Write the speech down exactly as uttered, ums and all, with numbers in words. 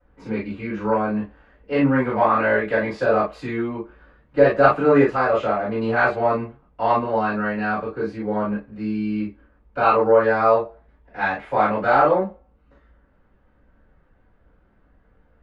to make a huge run in Ring of Honor, getting set up to get definitely a title shot. I mean, he has one on the line right now because he won the Battle Royale at Final Battle.